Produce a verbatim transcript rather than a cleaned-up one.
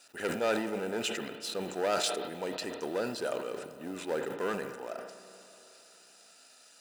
We have not even an instrument, some glass that we might take the lens out of and use like a burning glass.